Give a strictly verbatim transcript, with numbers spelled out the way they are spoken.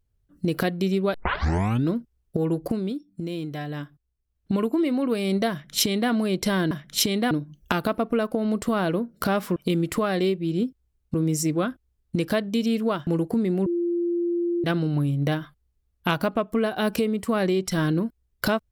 ne kaddirirwa no olukumi n'endala. Mu lukumi mu lwenda kyenda mu etaano kyenda akapapula k'omutwalo kaafu emitwalo ebiri lumizibwa ne kaddirirwa mu lukumi mu lwenda mu mwenda. Akapapula ak'emitwalo etaano kaafu